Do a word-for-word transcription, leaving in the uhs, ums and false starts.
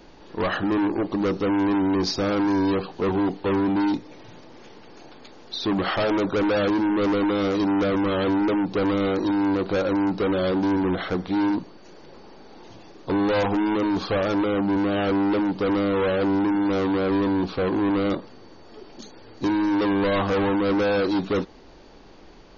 واحلل عقدة من لساني يفقهوا قولي سبحانك لا علم لنا إلا ما علمتنا إنك أنت العليم الحكيم اللهم انفعنا بما علمتنا وعلمنا ما ينفعنا إن الله وملائكته